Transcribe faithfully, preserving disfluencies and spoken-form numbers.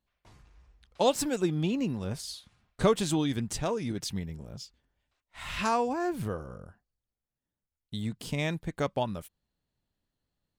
ultimately meaningless. Coaches will even tell you it's meaningless. However, you can pick up on the